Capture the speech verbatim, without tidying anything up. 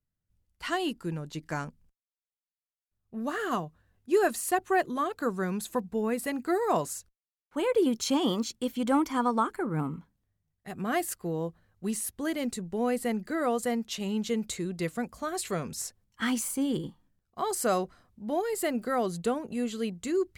体育の時間。Wow, you have separate locker rooms for boys and girls. Where do you change if you don't have a locker room? At my school, we split into boys and girls and change in two different classrooms. I see. Also, boys and girls don't usually do